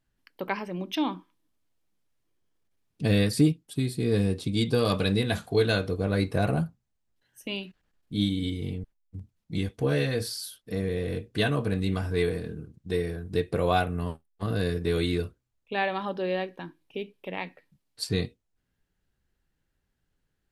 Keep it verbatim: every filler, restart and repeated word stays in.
¿Tocas hace mucho? Eh, sí, sí, sí, desde chiquito aprendí en la escuela a tocar la guitarra Sí. y, y después eh, piano aprendí más de, de, de probar, ¿no? ¿No? De, de oído. Claro, más autodidacta. Qué crack. Sí.